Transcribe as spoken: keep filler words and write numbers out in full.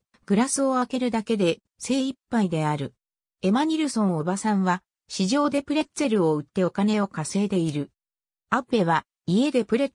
グラスを開けるだけで精一杯である。エマニルソンおばさんは市場でプレッツェルを売ってお金を稼いでいる。アッベは家でプレッ